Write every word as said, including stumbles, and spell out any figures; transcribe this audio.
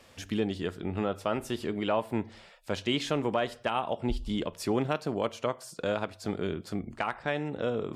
Spiele nicht in hundertzwanzig irgendwie laufen, verstehe ich schon, wobei ich da auch nicht die Option hatte. Watch Dogs äh, habe ich zum, äh, zum gar keinen äh,